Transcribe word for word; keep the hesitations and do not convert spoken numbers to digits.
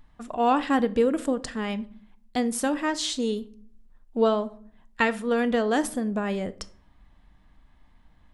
I've all had a beautiful time, and so has she. Well, I've learned a lesson by it.